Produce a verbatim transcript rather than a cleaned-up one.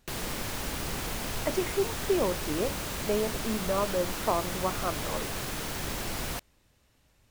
Ydych chi'n priodi neu yn uno mewn ffordd wahanol?